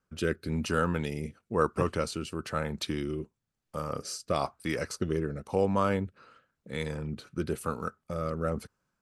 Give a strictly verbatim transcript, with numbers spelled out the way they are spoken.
project in Germany where protesters were trying to uh, stop the excavator in a coal mine and the different uh, ramifications